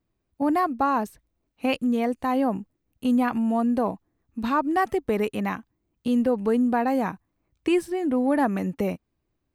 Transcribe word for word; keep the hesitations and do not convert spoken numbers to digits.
ᱚᱱᱟ ᱵᱟᱥ ᱦᱮᱡ ᱧᱮᱞ ᱛᱟᱭᱚᱢ ᱤᱧᱟᱹᱜ ᱢᱚᱱᱫᱚ ᱵᱷᱟᱵᱽᱱᱟᱛᱮ ᱯᱮᱨᱮᱡ ᱮᱱᱟ ᱾ ᱤᱧ ᱫᱚ ᱵᱟᱹᱧ ᱵᱟᱰᱟᱭᱟ ᱛᱤᱥᱨᱮᱧ ᱨᱩᱣᱟᱹᱲᱟ ᱢᱮᱱᱛᱮ ᱾